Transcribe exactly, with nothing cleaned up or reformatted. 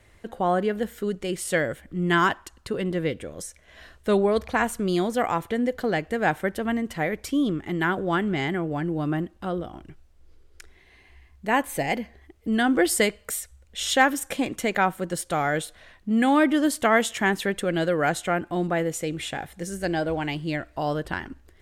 the quality of the food they serve, not to individuals. The world-class meals are often the collective efforts of an entire team and not one man or one woman alone. That said, number six, chefs can't take off with the stars, nor do the stars transfer to another restaurant owned by the same chef. This is another one I hear all the time.